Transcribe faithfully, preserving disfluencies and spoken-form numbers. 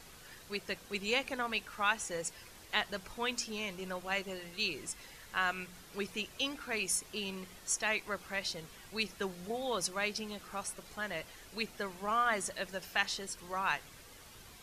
with the with the economic crisis at the pointy end in the way that it is, um, with the increase in state repression, with the wars raging across the planet, with the rise of the fascist right,